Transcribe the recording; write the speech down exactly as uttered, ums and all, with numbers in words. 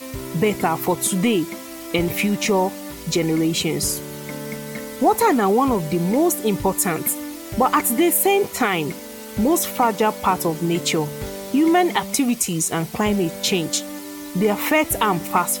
better for today and future generations. Water now one of the most important, but at the same time, most fragile part of nature. Human activities and climate change, they affect am fast